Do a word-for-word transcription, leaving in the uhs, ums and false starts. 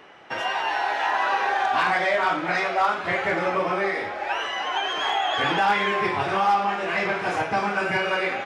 ஆகவே நாம் உங்களையெல்லாம் கேட்க விரும்புவது இரண்டாயிரத்தி பதினோராம் ஆண்டு நடைபெற்ற சட்டமன்ற தேர்தலில்